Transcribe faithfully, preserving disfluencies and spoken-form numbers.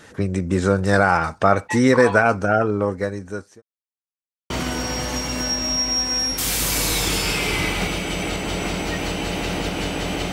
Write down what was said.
Quindi bisognerà partire da- dall'organizzazione.